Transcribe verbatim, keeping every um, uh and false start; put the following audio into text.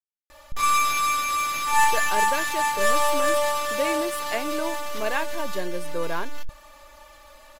تہٕ ارداہ شیتھ ترٛہَس منٛز دوٚیمِس اینگلو مراٹھا جنگس دوران